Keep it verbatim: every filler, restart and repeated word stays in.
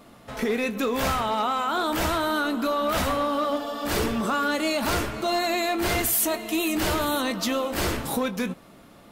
फिर दुआ मांगो तुम्हारे हक में सकीना जो खुद